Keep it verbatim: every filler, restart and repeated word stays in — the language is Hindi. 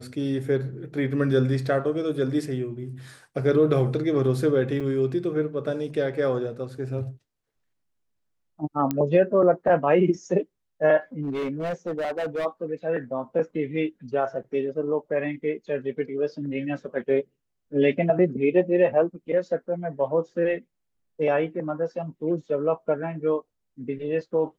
उसकी फिर ट्रीटमेंट जल्दी स्टार्ट होगी तो जल्दी सही होगी। अगर वो डॉक्टर के भरोसे बैठी हुई होती तो फिर पता नहीं क्या क्या हो जाता उसके साथ। हाँ, मुझे तो लगता है भाई इससे इंजीनियर से ज्यादा जॉब तो बेचारे डॉक्टर्स की भी जा सकती है। जैसे लोग कह रहे हैं कि चैट जीपीटी बस इंजीनियर से सके, लेकिन अभी धीरे धीरे हेल्थ केयर सेक्टर में बहुत से एआई की मदद से हम टूल्स डेवलप कर रहे हैं जो डिजीजेस को